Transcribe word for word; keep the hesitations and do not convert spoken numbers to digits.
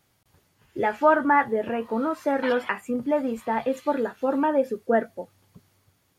La forma de reconocerlos a simple vista es por la forma de su cuerpo.